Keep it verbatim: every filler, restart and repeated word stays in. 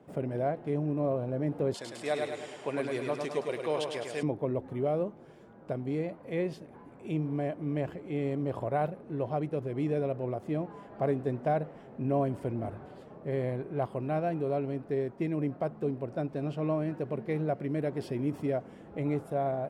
Enfermedad que es uno de los elementos esenciales con el diagnóstico precoz que hacemos con los cribados, también es mejorar los hábitos de vida de la población para intentar no enfermar. Eh, la jornada indudablemente tiene un impacto importante, no solamente porque es la primera que se inicia en esta